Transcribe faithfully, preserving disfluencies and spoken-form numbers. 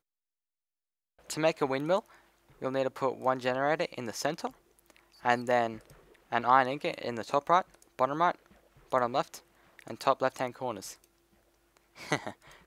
To make a windmill, you'll need to put one generator in the center, and then an iron ingot in the top right, bottom right, bottom left, and top left hand corners.